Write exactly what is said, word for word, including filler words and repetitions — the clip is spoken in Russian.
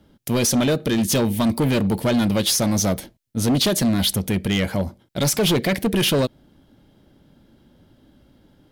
Твой самолет прилетел в Ванкувер буквально два часа назад. Замечательно, что ты приехал. Расскажи, как ты пришел?